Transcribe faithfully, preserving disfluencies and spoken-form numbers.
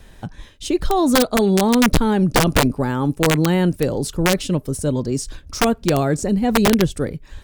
She calls it a long-time dumping ground for landfills, correctional facilities, truck yards, and heavy industry.